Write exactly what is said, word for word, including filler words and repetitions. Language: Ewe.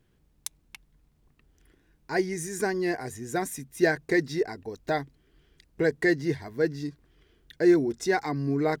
Ayiziza nye aziza si tia kedzi agɔta kple kedzi havedzi eye wòtia amu la